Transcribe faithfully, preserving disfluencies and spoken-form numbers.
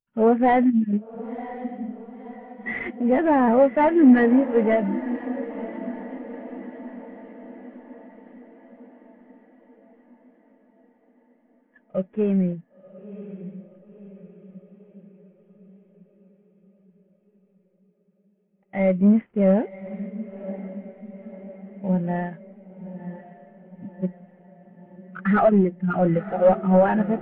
هو فعلا جدع، هو فعلا نبيل بجد. اوكي ماشي. آه، اديني اختيارات ولا؟ هقول لك هقول لك هو هو انا